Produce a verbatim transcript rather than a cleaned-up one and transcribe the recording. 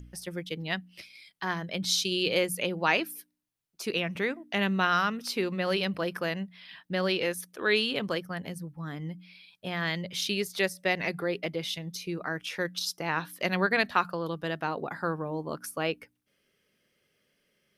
of Virginia. Um, and she is a wife to Andrew and a mom to Millie and Blakelyn. Millie is three and Blakelyn is one. And she's just been a great addition to our church staff. And we're going to talk a little bit about what her role looks like.